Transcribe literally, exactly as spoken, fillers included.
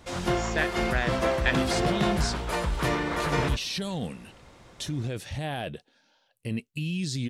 Set red. And if Stones can be shown to have had an easier